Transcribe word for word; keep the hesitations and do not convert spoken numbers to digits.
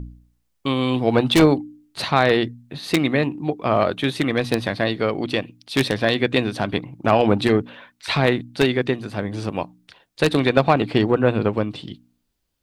嗯，我们就猜心里面目呃，就是心里面先想象一个物件，就想象一个电子产品，然后我们就猜这一个电子产品是什么。在中间的话，你可以问任何的问题。